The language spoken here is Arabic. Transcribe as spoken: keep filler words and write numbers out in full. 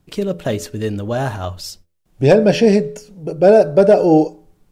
particular place within the warehouse. بهالمشاهد بدأوا